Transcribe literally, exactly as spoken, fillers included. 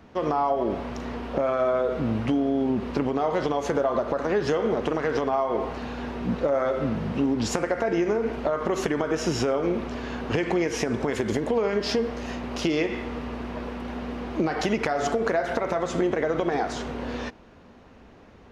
Regional uh, do Tribunal Regional Federal da Quarta Região, a turma regional uh, do, de Santa Catarina, uh, proferiu uma decisão reconhecendo com efeito vinculante que, naquele caso concreto, tratava sobre uma empregada doméstica.